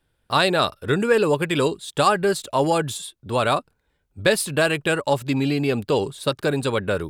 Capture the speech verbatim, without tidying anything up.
ఆయన రెండువేల ఒకటిలో స్టార్డస్ట్ అవార్డ్స్ ద్వారా బెస్ట్ డైరెక్టర్ ఆఫ్ ది మిలీనియంతో సత్కరించబడ్డారు.